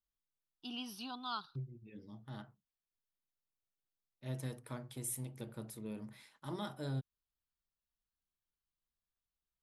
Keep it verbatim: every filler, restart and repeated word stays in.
İllüzyonu. Bilmiyorum. Ha. Evet evet kanka kesinlikle katılıyorum. Ama